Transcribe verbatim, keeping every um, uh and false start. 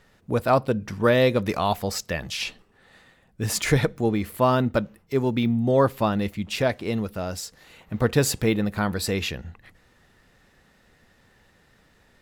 without the drag of the awful stench. This trip will be fun, but it will be more fun if you check in with us and participate in the conversation.